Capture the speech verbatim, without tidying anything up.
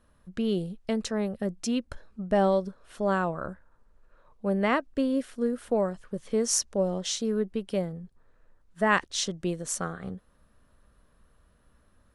bee entering a deep-belled flower. When that bee flew forth with his spoil, she would begin. That should be the sign.